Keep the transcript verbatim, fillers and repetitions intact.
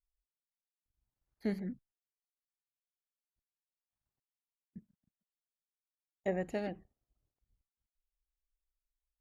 Hı hı. Evet, evet.